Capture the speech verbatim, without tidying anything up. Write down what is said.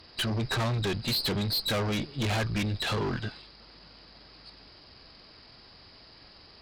to recount the disturbing story he had been told.